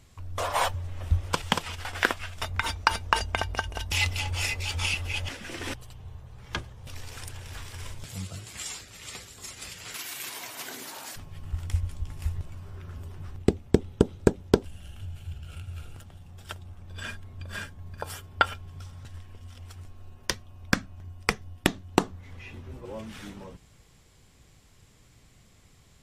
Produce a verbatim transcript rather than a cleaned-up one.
One, two, one.